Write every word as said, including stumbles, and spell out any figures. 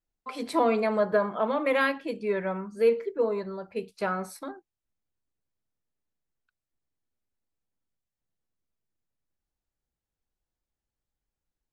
Hiç oynamadım ama merak ediyorum. Zevkli bir oyun mu peki Cansu?